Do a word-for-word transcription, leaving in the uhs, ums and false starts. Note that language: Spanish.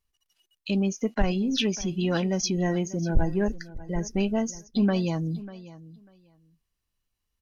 En este país residió en las ciudades de Nueva York, Las Vegas y Miami.